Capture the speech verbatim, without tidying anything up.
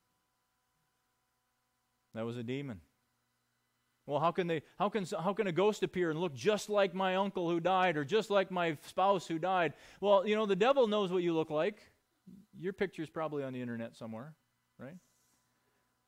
That was a demon. Well, how can they? How can how can a ghost appear and look just like my uncle who died, or just like my spouse who died? Well, you know, the devil knows what you look like. Your picture's probably on the internet somewhere, right?